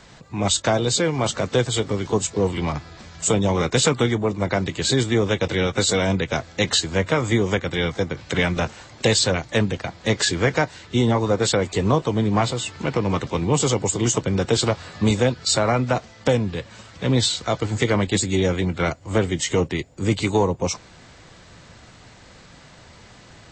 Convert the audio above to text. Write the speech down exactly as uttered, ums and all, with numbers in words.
μας κάλεσε, μας κατέθεσε το δικό τους πρόβλημα στο εννιά ογδόντα τέσσερα. Το ίδιο μπορείτε να κάνετε και εσείς. δύο δέκα τριάντα τέσσερα έντεκα έξι δέκα, δύο δέκα τριάντα τέσσερα έντεκα έξι δέκα ή εννιά ογδόντα τέσσερα κενό το μήνυμά σας με το ονοματεπώνυμό σας, αποστολή στο πενήντα τέσσερα μηδέν σαράντα πέντε. Εμείς απευθυνθήκαμε και στην κυρία Δήμητρα Βερβιτσιώτη, δικηγόρο που